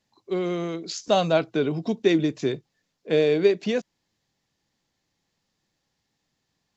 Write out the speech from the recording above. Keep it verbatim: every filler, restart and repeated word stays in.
e, standartları, hukuk devleti e, ve piyasa